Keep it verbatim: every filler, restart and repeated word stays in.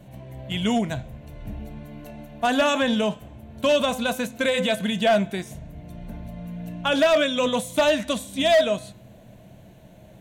y luna. Alábenlo todas las estrellas brillantes. Alábenlo los altos cielos.